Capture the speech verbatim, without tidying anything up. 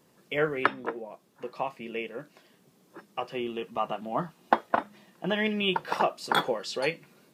aerating the, the coffee later. I'll tell you about that more. And then you're going to need cups, of course, right?